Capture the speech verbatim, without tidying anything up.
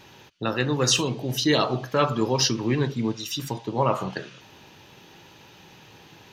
La rénovation est confiée à Octave de Rochebrune qui modifie fortement la fontaine.